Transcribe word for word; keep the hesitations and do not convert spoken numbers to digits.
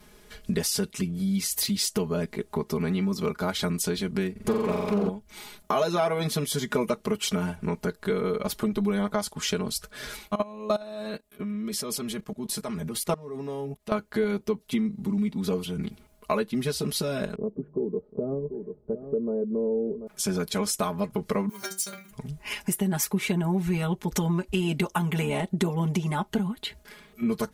Deset lidí z tří stovek, jako to není moc velká šance, že by to bylo. Ale zároveň jsem si říkal, tak proč ne? No tak uh, aspoň to bude nějaká zkušenost. Ale myslel jsem, že pokud se tam nedostanu rovnou, tak uh, to tím budu mít uzavřený. Ale tím, že jsem se na tu školu dostal, tak jsem najednou se začal stávat opravdu. Vy jste na zkušenou vyjel potom i do Anglie, do Londýna. Proč? No tak